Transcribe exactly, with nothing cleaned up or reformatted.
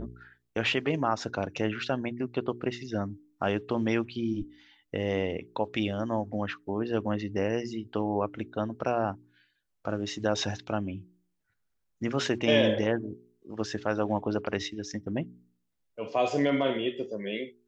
Eu achei bem massa, cara, que é justamente o que eu tô precisando. Aí eu tô meio que é, copiando algumas coisas, algumas ideias e tô aplicando para para ver se dá certo para mim. E você tem É, ideia? Você faz alguma coisa parecida assim também? eu faço a minha marmita também.